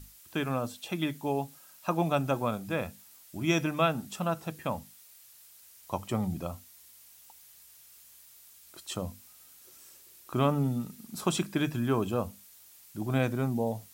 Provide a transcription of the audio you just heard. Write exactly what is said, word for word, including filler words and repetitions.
부터 일어나서 책 읽고 학원 간다고 하는데 우리 애들만 천하태평. 걱정입니다. 그쵸. 그런 소식들이 들려오죠. 누구네 애들은 뭐